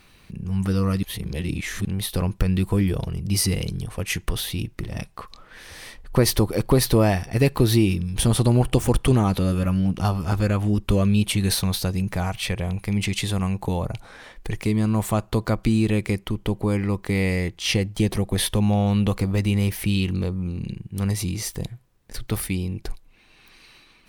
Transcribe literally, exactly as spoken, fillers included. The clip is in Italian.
non vedo l'ora di sì, mi riscio, mi sto rompendo i coglioni, disegno, faccio il possibile, ecco. Questo, e questo è, ed è così. Sono stato molto fortunato ad aver, amu, aver avuto amici che sono stati in carcere, anche amici che ci sono ancora, perché mi hanno fatto capire che tutto quello che c'è dietro questo mondo che vedi nei film non esiste, è tutto finto.